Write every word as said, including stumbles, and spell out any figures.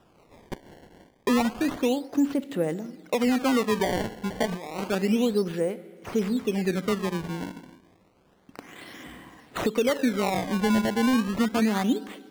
et un faisceau conceptuel orientant le regard du savoir vers de nouveaux objets saisis selon de nouvelles origines. Ce colloque nous a, nous a donné une vision panoramique